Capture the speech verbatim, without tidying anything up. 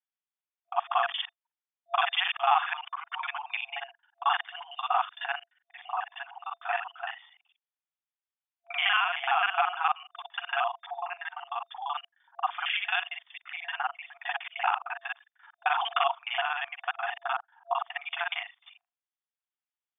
Akhirnya kulturmodellnya atenhundraåttien till atenhundratrettiotre. Ja, jahrelang haben Dutzende Autoren und Autoren aus verschiedenen Disziplinen an diesem Werk gearbeitet, darunter auch mehrere Mitarbeiter aus dem Italienistik.